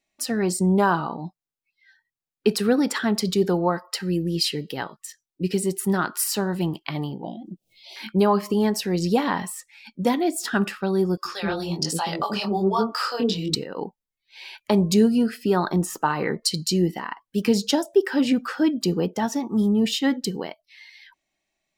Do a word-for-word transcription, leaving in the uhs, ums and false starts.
answer is no, it's really time to do the work to release your guilt because it's not serving anyone. Now, if the answer is yes, then it's time to really look clearly and decide, okay, well, what could you do? And do you feel inspired to do that? Because just because you could do it doesn't mean you should do it.